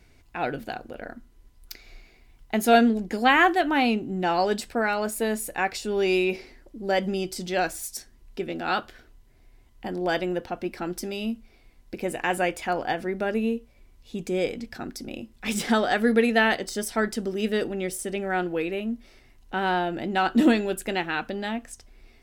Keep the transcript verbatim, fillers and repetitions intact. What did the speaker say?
out of that litter. And so I'm glad that my knowledge paralysis actually led me to just giving up and letting the puppy come to me, because as I tell everybody, he did come to me. I tell everybody that. It's just hard to believe it when you're sitting around waiting um, and not knowing what's going to happen next.